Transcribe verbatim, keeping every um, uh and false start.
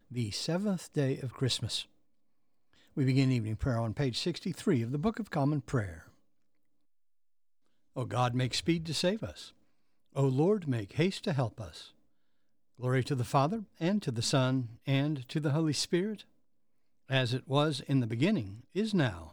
the seventh day of Christmas. We begin evening prayer on page sixty-three of the Book of Common Prayer. O God, make speed to save us. O Lord, make haste to help us. Glory to the Father, and to the Son, and to the Holy Spirit, as it was in the beginning, is now,